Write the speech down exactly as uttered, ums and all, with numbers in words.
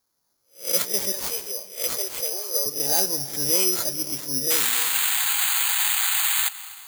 Este sencillo es el segundo del álbum Today is a Beautiful Day.